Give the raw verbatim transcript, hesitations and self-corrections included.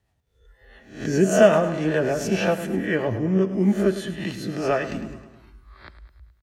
Besitzer haben die Hinterlassenschaften ihrer Hunde unverzüglich zu beseitigen.